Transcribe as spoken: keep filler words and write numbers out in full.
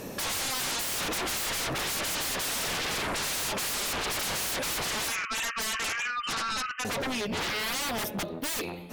Mas bekti